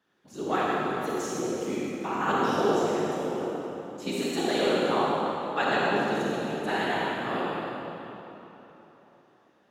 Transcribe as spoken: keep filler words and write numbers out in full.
之外，这次我去把它的后期来做了。其实真的有人到万家公司就是你在哪里，然后